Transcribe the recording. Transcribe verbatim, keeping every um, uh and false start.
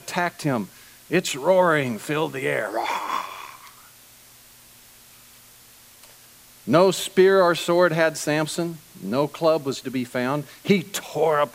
attacked him. Its roaring filled the air. No spear or sword had Samson. No club was to be found. He tore up